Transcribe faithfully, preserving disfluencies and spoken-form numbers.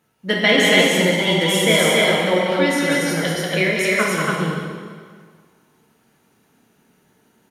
The basement contained the cell or prisoners of Paris Commune.